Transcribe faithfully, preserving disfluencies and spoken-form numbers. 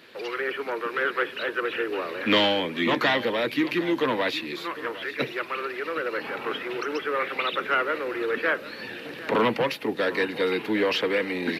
Ho agraeixo molt, dos mesos haig de baixar igual, eh? No, digui... no cal, que va aquí el Quim diu que no baixis. No, ja ho sé, que ja m'agradaria no haver de baixar, però si ho arribo a saber la setmana passada no hauria baixat. Però no pots trucar aquell que de tu i jo sabem i